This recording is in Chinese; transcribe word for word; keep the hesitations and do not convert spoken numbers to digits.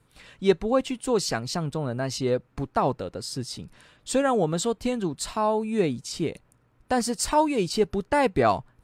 也不会去做想象中的那些不道德的事情。虽然我们说天主超越一切，但是超越一切不代表